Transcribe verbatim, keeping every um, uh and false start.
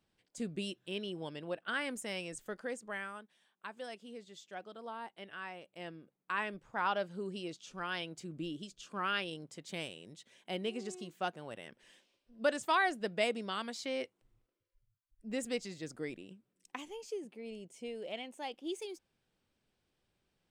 to beat any woman. What I am saying is for Chris Brown, I feel like he has just struggled a lot, and I am I am proud of who he is trying to be. He's trying to change, and niggas just keep fucking with him. But as far as the baby mama shit, this bitch is just greedy. I think she's greedy too, and it's like he seems